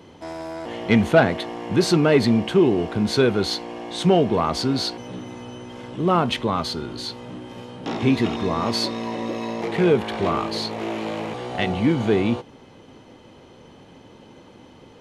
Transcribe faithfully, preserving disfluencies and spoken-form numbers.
In fact, this amazing tool can service small glasses, large glasses, heated glass, curved glass, and U V